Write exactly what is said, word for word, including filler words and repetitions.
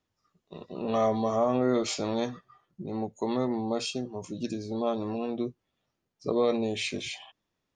Mwa mahanga yose mwe, nimukome mu mashyi muvugirize Imana impundu z'abanesheje.